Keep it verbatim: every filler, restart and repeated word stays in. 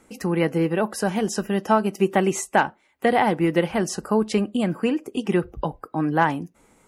Victoria driver också hälsoföretaget Vitalista, där det erbjuder hälsocoaching enskilt, i grupp och online.